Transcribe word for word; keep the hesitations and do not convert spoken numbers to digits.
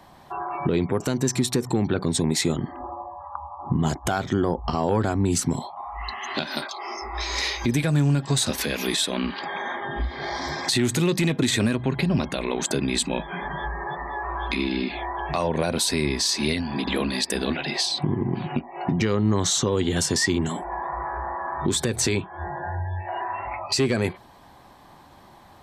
Lo importante es que usted cumpla con su misión. Matarlo ahora mismo. Ajá. Y dígame una cosa, Ferrison. Si usted lo tiene prisionero, ¿por qué no matarlo usted mismo? Y ahorrarse cien millones de dólares. Yo no soy asesino. Usted sí. Sígame.